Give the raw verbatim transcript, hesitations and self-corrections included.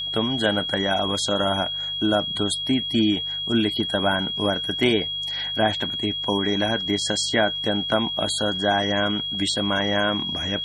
तुम जनतया अवसरः लब्धोस्तीति उल्लिखितवान् वर्तते। राष्ट्रपति पौडेलः देशस्य अत्यन्तम् असजायां विषमायां भय